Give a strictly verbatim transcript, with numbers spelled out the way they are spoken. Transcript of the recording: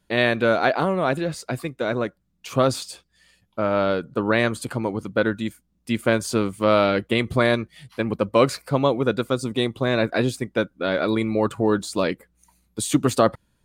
And uh, I I don't know. I just I think that I like trust uh, the Rams to come up with a better def- defensive uh, game plan than what the Bucs come up with a defensive game plan. I, I just think that I, I lean more towards like the superstar